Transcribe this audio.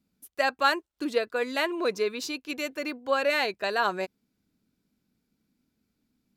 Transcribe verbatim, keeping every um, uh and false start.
स्तेपान, तुजेकडल्यान म्हजेविशीं कितें तरी बरें आयकलां हांवें.